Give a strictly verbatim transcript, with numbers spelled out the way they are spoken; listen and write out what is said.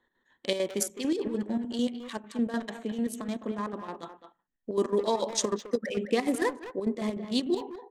آآ تستوي ونقوم إيه، حاطين بقى مقفّلين الصينية كلّها على بعضها، والرقاق شوربته بقت جاهزة وأنت هتجيبه